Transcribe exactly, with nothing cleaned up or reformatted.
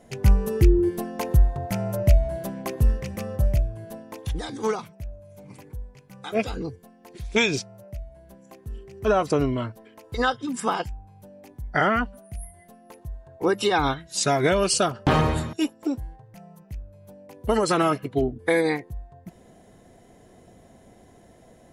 Mula. Afternoon. Please. Good afternoon, man. You're not too fast. Huh? What you are? Sir, get what's up? What was an people? Eh.